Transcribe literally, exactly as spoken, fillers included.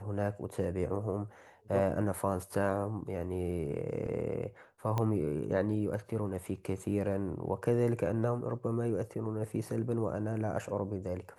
هناك أتابعهم. آه، أنا فانز تاعهم يعني. آه، فهم ي- يعني يؤثرون فيك كثيرا، وكذلك أنهم ربما يؤثرون في سلبا وأنا لا أشعر بذلك.